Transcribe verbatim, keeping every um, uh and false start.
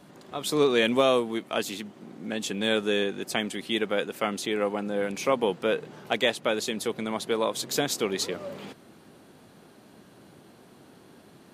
Absolutely, and well, we, as you mentioned there, the, the times we hear about the firms here are when they're in trouble, but I guess by the same token there must be a lot of success stories here.